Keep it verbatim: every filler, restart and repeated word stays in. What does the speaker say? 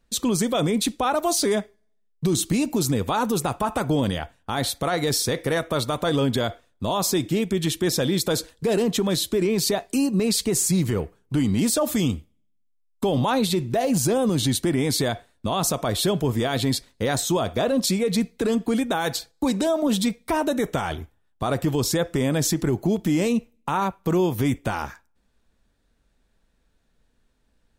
exclusivamente para você. Dos picos nevados da Patagônia às praias secretas da Tailândia, nossa equipe de especialistas garante uma experiência inesquecível, do início ao fim. Com mais de dez anos de experiência, nossa paixão por viagens é a sua garantia de tranquilidade. Cuidamos de cada detalhe, para que você apenas se preocupe em aproveitar.